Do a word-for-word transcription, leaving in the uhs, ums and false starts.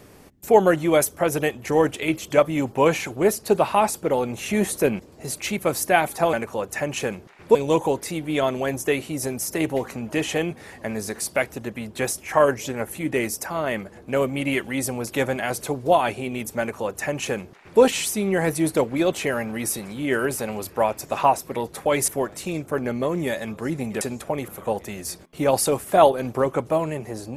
Former U S President George H W Bush whisked to the hospital in Houston. His chief of staff telling medical attention. Local T V on Wednesday, he's in stable condition and is expected to be discharged in a few days' time. No immediate reason was given as to why he needs medical attention. Bush Senior has used a wheelchair in recent years and was brought to the hospital twice fourteen for pneumonia and breathing difficulties. He also fell and broke a bone in his knee.